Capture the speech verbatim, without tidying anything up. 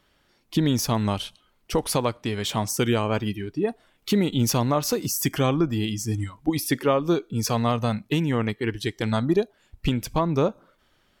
Kimi insanlar çok salak diye ve şansları yaver gidiyor diye, kimi insanlarsa istikrarlı diye izleniyor. Bu istikrarlı insanlardan en iyi örnek verebileceklerinden biri Pinti Panda.